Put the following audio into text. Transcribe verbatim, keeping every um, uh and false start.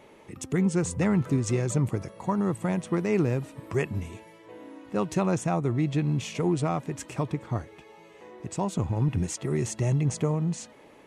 It brings us their enthusiasm for the corner of France where they live, Brittany. They'll tell us how the region shows off its Celtic heart. It's also home to mysterious standing stones,